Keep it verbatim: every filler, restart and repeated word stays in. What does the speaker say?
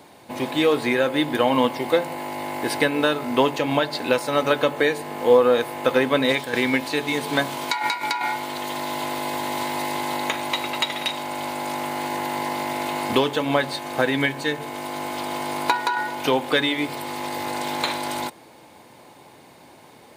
चुकी है और ज़ीरा भी ब्राउन हो चुका है। इसके अंदर दो चम्मच लहसुन अदरक का पेस्ट और तकरीबन एक हरी मिर्ची थी इसमें। दो चम्मच हरी मिर्ची चॉप करी हुई,